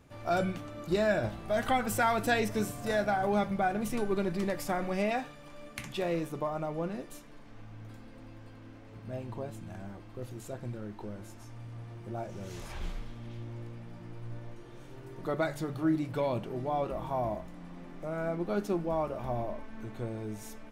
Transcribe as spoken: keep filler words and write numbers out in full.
Um, yeah, but kind of a sour taste because, yeah, that all happened bad. Let me see what we're going to do next time we're here. J is the button I wanted. Main quest? Nah, go for the secondary quests. We like those. We'll go back to a greedy god or wild at heart. Uh, we'll go to wild at heart because